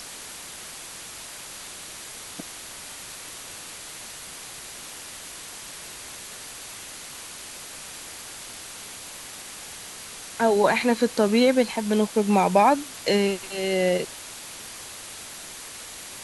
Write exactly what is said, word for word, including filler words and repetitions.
او احنا في الطبيعي بنحب نخرج مع بعض. آه،